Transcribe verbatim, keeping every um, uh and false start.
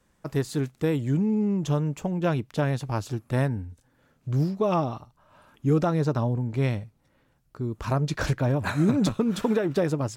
됐을 때 윤 전 총장 입장에서 봤을 땐 누가 여당에서 나오는 게 그 바람직할까요? 윤 전 총장 입장에서 봤을